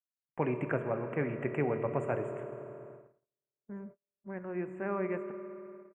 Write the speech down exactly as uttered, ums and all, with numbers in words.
políticas o algo que evite que vuelva a pasar esto. Mm, Bueno, Dios te oiga.